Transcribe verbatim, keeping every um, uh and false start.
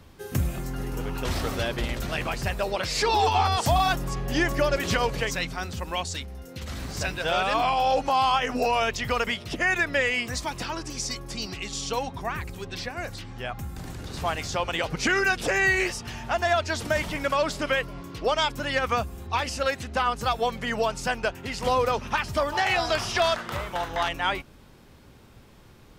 Bit of a kill from there being played by Sender. What a shot! What? You've got to be joking. Safe hands from Rossi. Sender heard him. Oh my word, you've got to be kidding me. This Vitality team is so cracked with the Sheriffs. Yeah, just finding so many opportunities, and they are just making the most of it. One after the other, isolated down to that one v one. Sender, he's Lodo, has to nail the shot. Game online now.